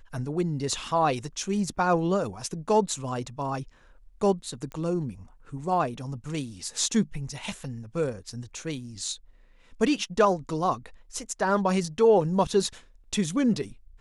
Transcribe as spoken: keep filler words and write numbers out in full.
and the wind is high, the trees bow low as the gods ride by, gods of the gloaming who ride on the breeze, stooping to heaven the birds and the trees. But each dull glug sits down by his door and mutters, "'Tis windy,